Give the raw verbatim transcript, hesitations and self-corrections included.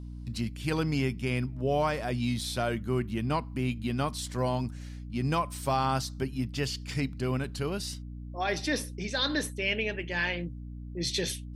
You're killing me again. Why are you so good? You're not big, you're not strong, you're not fast, but you just keep doing it to us. Oh, he's just, his understanding of the game is just